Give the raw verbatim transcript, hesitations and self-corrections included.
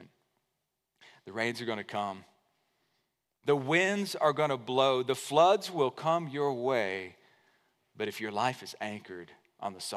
The rains are going to come. The winds are going to blow. The floods will come your way. But if your life is anchored on the